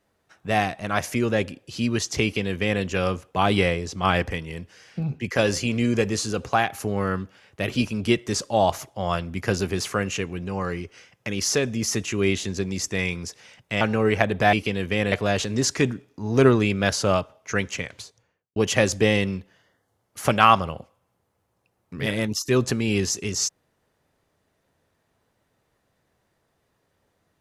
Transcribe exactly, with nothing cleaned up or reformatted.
that, and I feel that he was taken advantage of by Ye, is my opinion, mm. because he knew that this is a platform that he can get this off on because of his friendship with Nori. And he said these situations and these things, and Nori had to back in advantage of Backlash, and this could literally mess up Drink Champs, which has been phenomenal, yeah. and, and still to me is is